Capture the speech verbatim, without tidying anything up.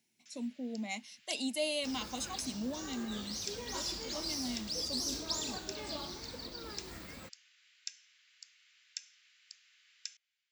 ชมพูไหมแต่อีเจมอ่ะเขาชอบสีม่วงไงมึงต้องยังไงชมพูม่วง